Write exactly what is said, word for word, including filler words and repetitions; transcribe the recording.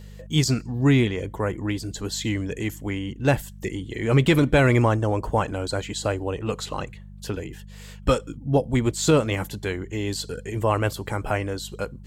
isn't really a great reason to assume that if we left the E U, I mean, given bearing in mind no one quite knows, as you say, what it looks like to leave. But what we would certainly have to do is uh, environmental campaigners, uh,